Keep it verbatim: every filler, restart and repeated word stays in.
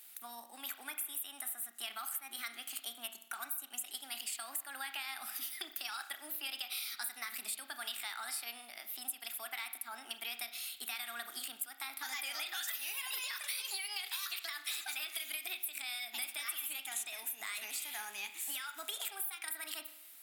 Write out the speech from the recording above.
die um mich herum waren. Also die Erwachsenen, die haben wirklich irgendwie die ganze Zeit müssen irgendwelche Shows schauen und Theateraufführungen. Also dann einfach in der Stube, wo ich alles schön feinsäuberlich vorbereitet habe. Mein Bruder in der Rolle, die ich ihm zuteilt habe. Oh, natürlich. Noch jünger? Ja, jünger. Ich glaube, ein älterer Bruder hat sich äh, nicht dazu zur Verfügung gestellt. Nein. Ja, wobei ich muss sagen, also wenn ich jetzt